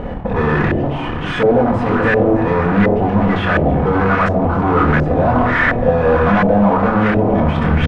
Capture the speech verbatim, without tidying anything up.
Söylemesek de niyetlerini geçerli. Böyle namazını kılıyorum mesela. Ee, ama ben orada niyet etmemiştim.